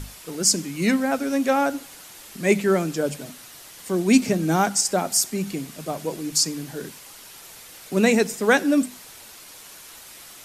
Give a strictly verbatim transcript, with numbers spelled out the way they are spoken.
to listen to you rather than God, make your own judgment. For we cannot stop speaking about what we've seen and heard. When they had threatened them